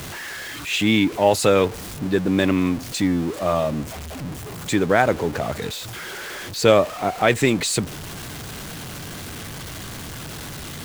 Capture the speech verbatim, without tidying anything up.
she also did the minimum to um, to the Radical Caucus. So I, I think.